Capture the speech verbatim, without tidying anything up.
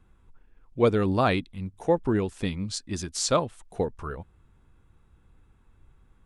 whether light in corporeal things is itself corporeal.